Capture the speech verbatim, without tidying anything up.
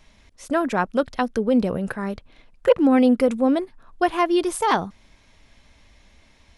Snowdrop looked out the window and cried, "Good morning, good woman. What have you to sell?"